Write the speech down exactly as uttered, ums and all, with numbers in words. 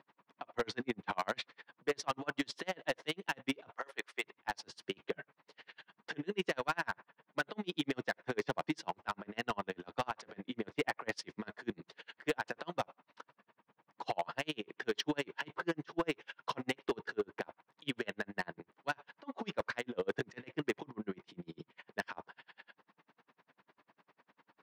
a person in charge based on what you said I think I'd be a perfect fit as a speaker เธอนึกในใจว่ามันต้องมีอีเมลจากเธอฉบับที่สองตามมาแน่นอนเลยแล้วก็อาจจะเป็นอีเมลที่ aggressive มากขึ้นคืออาจจะต้องแบบขอให้เธอช่วยให้เพื่อนช่วย connect ตัวเธอกับอีเวนต์นั้นๆว่าต้องคุยกับใครเหรอถึงจะได้ขึ้นไปพูดบนเวทีนี้นะครับ